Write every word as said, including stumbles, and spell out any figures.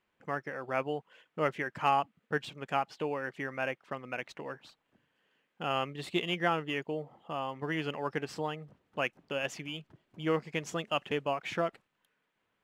market or Rebel, or if you're a cop, purchase from the cop store, or if you're a medic, from the medic stores. Um, just get any ground vehicle. Um, we're going to use an Orca to sling, like the S U V. The Orca can sling up to a box truck.